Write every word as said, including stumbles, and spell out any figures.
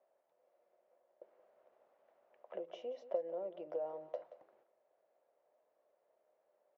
включи стальной гигант